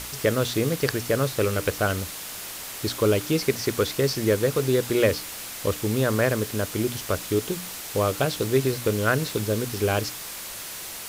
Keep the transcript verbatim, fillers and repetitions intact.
Χριστιανός είμαι και χριστιανός θέλω να πεθάνω. Τις κολακίες και τις υποσχέσεις διαδέχονται οι απειλές, ώσπου μία μέρα με την απειλή του σπαθιού του, ο Αγάς οδήγησε τον Ιωάννη στο τζαμί της Λάρισας